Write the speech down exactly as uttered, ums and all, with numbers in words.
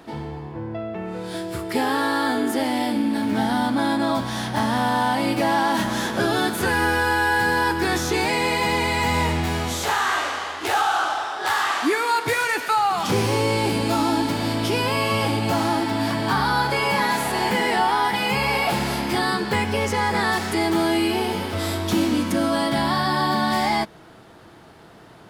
不完全なままの愛が美しい Shine your light You are beautiful Keep on, keep on アディアせるように完璧じゃなくてもいい君と笑